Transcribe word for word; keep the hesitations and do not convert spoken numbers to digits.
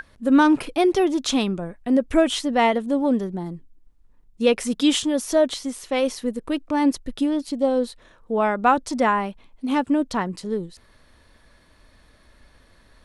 The monk entered the chamber and approached the bed of the wounded man. The executioner searched his face with the quick glance peculiar to those who are about to die and have no time to lose.